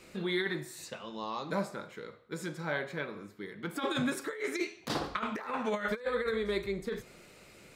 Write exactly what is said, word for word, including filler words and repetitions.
Weird in so long. That's not true. This entire channel is weird, but something this crazy, I'm down for it. Today we're gonna be making tips